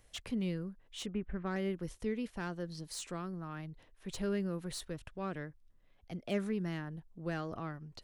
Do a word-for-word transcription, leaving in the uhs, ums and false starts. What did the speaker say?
Each canoe should be provided with thirty fathoms of strong line for towing over swift water, and every man well armed.